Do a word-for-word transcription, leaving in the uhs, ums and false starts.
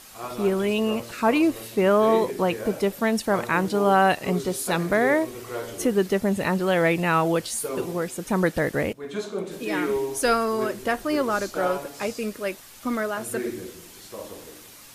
healing. How do you feel like the difference from Angela in December to the difference in Angela right now, which we're September third, right? We're just going to yeah. So definitely a lot of growth. I think like from our last episode.